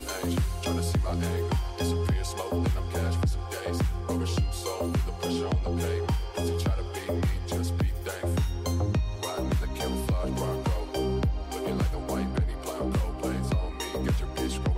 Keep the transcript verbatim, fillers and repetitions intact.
age. Tryna see my anger disappear slowly. I'm cash for some days. Rubber shoe sole with the pressure on the pavement. If you try to beat me, just be thankful. Riding in the camouflage Bronco, looking like a white Benny Blanco. Blades on me, get your bitch going.